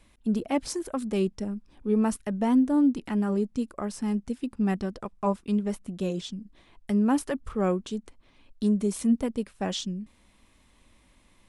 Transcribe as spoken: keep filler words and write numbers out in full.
In the absence of data, we must abandon the analytic or scientific method of, of investigation and must approach it in the synthetic fashion.